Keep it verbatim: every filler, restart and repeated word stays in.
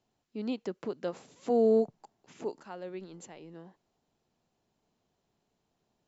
you need to put the full food colouring inside you know